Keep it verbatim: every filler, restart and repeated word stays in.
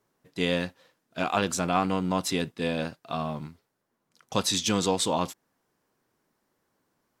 there. Uh, Alexander-Arnold not yet there. Um, Curtis Jones also out